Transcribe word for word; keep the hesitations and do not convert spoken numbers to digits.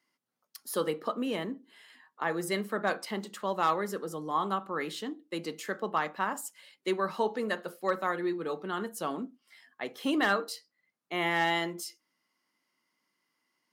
So they put me in. I was in for about ten to twelve hours. It was a long operation. They did triple bypass. They were hoping that the fourth artery would open on its own. I came out and